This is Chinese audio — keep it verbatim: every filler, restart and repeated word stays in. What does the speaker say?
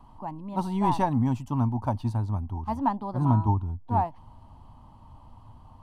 馆里面。但是因为现在你没有去中南部看，其实还是蛮多的，还是蛮多的吗？还是蛮多的，对。对